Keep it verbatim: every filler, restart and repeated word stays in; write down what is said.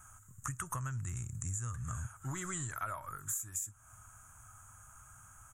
plutôt quand même des, des hommes. Hein. Oui, oui. Alors, c'est, c'est